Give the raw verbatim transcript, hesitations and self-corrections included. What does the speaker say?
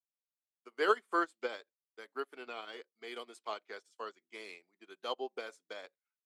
The very first bet that Griffin and I made on this podcast as far as a game, we did a double best bet